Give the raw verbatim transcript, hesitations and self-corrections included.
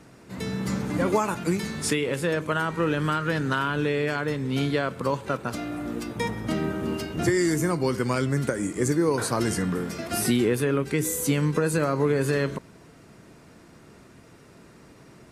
Ya Guaracuy. Sí, ese es para problemas renales, arenilla, próstata. Sí, ese no puedo, el tema del mentaí. Ese video sale siempre. Sí, ese es lo que siempre se va porque ese...